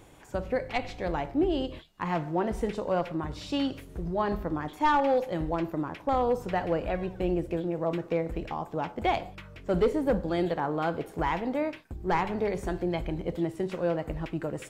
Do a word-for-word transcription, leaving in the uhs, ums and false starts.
So if you're extra like me, I have one essential oil for my sheets, one for my towels, and one for my clothes. So that way everything is giving me aromatherapy all throughout the day. So this is a blend that I love. It's lavender. Lavender is something that can, it's an essential oil that can help you go to sleep.